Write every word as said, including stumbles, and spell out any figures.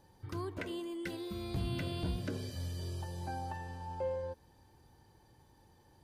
കൂട്ടി